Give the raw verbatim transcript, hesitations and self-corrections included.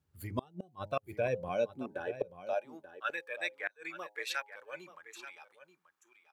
વિમાનના માતા પિતાએ બાળકનું ડાયપર ઉતાર્યું અને તેને ગેલેરીમાં પેશાબ કરવાની મંજૂરી આપી.